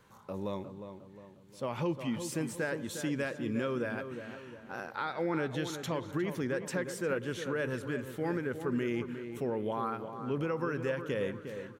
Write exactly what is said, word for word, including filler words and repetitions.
alone. So I hope you sense that, you see that, you know that. I, I want to just talk briefly. That text that I just read has been formative for me for a while, a little bit over a decade.